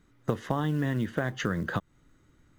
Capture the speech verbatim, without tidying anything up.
The fine manufacturing company